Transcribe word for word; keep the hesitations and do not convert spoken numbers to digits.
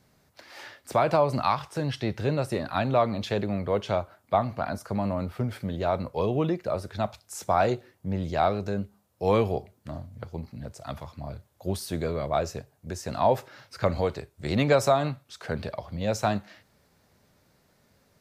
zweitausendachtzehn steht drin, dass die Einlagenentschädigung Deutscher Bank bei eins Komma fünfundneunzig Milliarden Euro liegt, also knapp zwei Milliarden Euro. Na, wir runden jetzt einfach mal großzügigerweise ein bisschen auf. Es kann heute weniger sein, es könnte auch mehr sein.